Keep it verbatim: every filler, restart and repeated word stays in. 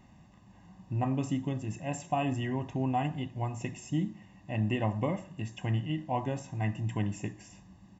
Number sequence is S five zero two nine eight one six C and date of birth is twenty eight August nineteen twenty six.